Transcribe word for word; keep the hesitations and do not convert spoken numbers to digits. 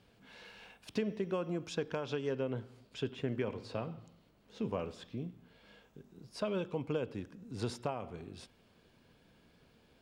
W tym tygodniu przekaże jeden przedsiębiorca suwalski całe komplety, zestawy